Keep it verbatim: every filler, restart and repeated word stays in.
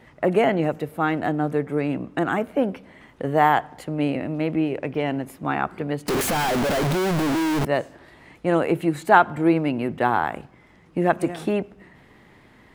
Again, you have to find another dream. And I think that, to me, and maybe, again, it's my optimistic side, but I do believe that, you know, if you stop dreaming, you die. You have to yeah. keep